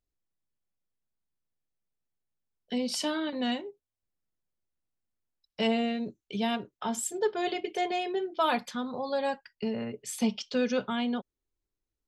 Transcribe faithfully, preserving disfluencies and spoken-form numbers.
E, şahane. Ee, yani aslında böyle bir deneyimim var. Tam olarak e, sektörü aynı